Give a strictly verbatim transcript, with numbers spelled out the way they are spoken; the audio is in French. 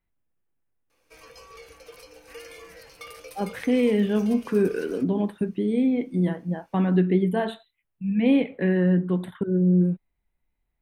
Après, j'avoue que dans notre pays, il y a, il y a pas mal de paysages, mais euh, d'autres